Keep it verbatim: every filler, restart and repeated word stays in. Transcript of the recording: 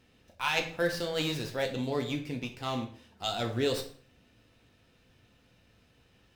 I personally use this, right? The more you can become uh, a real